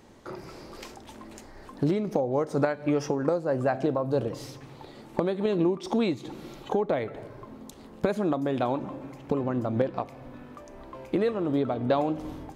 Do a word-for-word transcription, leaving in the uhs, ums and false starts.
Lean forward so that your shoulders are exactly above the wrists. For making your glutes squeezed, core tight. Press one dumbbell down, pull one dumbbell up. Inhale on the way back down,